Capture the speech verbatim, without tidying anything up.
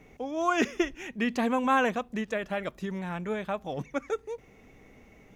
อุ้ยดีใจมากๆเลยครับดีใจแทนกับทีมงานด้วยครับผม